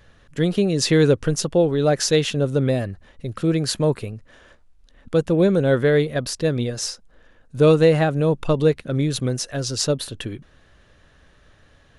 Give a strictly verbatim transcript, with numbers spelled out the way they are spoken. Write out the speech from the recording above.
Drinking is here the principal relaxation of the men, including smoking, but the women are very abstemious, though they have no public amusements as a substitute.